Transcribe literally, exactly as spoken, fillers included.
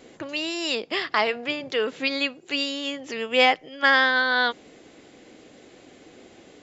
Me, I've been to Philippines, Vietnam.